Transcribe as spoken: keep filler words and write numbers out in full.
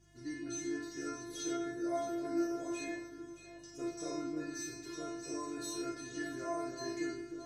جديد مسؤولية قيادة الشركة لإعادة بناء أربعة وعشرين تلقى المجلس اتخاذ قرار استراتيجي لإعادة هيكل